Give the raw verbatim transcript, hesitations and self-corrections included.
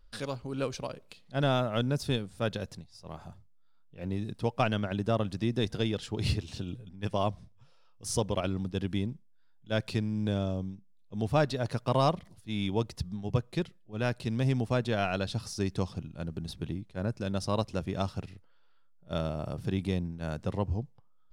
خيره ولا وش رايك؟ انا عن نفسي فاجأتني صراحه، يعني توقعنا مع الاداره الجديده يتغير شوي النظام، الصبر على المدربين، لكن مفاجأة كقرار في وقت مبكر، ولكن ما هي مفاجأة على شخص زي توخل. أنا بالنسبة لي كانت لأنها صارت له في آخر فريقين دربهم،